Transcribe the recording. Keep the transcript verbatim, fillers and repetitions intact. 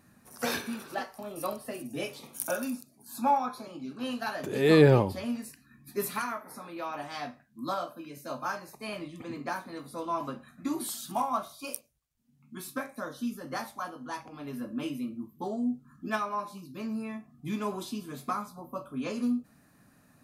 Say peace, black queen. Don't say bitch. At least small changes. We ain't gotta big changes. It's hard for some of y'all to have love for yourself. I understand that you've been indoctrinated for so long, but do small shit. Respect her. She's a. That's why the black woman is amazing. You fool. You know how long she's been here. You know what she's responsible for creating.